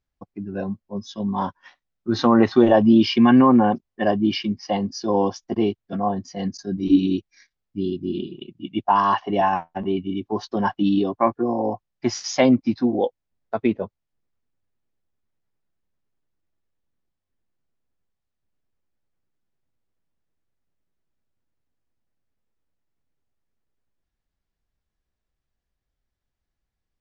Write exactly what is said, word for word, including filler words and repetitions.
dove è un po', insomma, dove sono le sue radici, ma non radici in senso stretto, no? In senso di, di, di- di- di patria, di, di- di posto natio, proprio che senti tuo, capito?